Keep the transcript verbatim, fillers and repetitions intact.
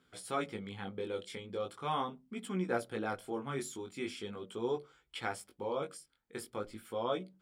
سایت میهن بلاکچین دات کام میتونید از پلتفرم‌های صوتی شنوتو، کست باکس، اسپاتیفای